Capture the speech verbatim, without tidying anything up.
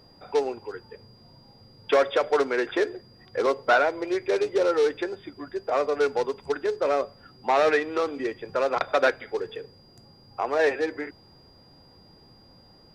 আক্রমণ করেছেন, চড়চাপড় মেরেছেন এবং প্যারামিলিটারি যারা রয়েছেন সিকিউরিটি তারা তাদের মদত করেছেন, তারা মারার ইন্ধন দিয়েছেন, তারা ধাক্কাধাক্কি করেছেন। আমরা এদের